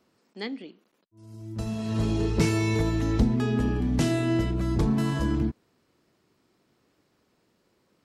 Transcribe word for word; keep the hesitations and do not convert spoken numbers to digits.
நன்றி.